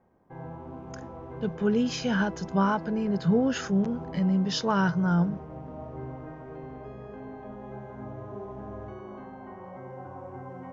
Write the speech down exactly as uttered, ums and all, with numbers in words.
De polysje hat it wapen yn it hûs fûn en yn beslach naam.